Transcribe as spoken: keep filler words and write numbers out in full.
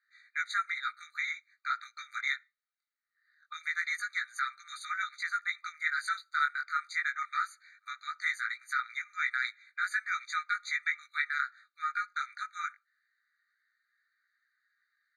được trang bị làm vũ khí, cả thủ công và điện. Ông Vitaly xác nhận rằng có một số lượng chưa xác định công nhân Azokstan đã tham chiến ở Donbass và có thể giả định rằng những người này đã dẫn đường cho các chiến binh Ukraine qua các tầng thấp hơn.